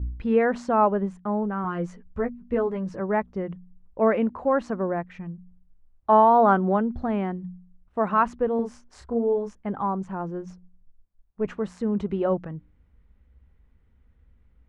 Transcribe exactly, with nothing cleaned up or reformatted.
Pierre saw with his own eyes brick buildings erected or in course of erection, all on one plan, for hospitals, schools, and almshouses, which were soon to be opened.